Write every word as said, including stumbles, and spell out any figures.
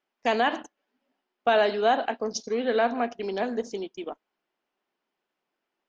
Canard para ayudar a construir el arma criminal definitiva.